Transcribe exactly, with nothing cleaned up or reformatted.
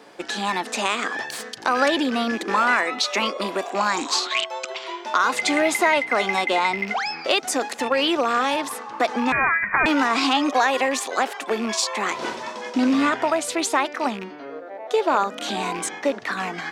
a can of tap. A lady named Marge drank me with lunch. Off to recycling again. It took three lives, but now I'm a hang glider's left wing strut. Minneapolis Recycling. Give all cans good karma.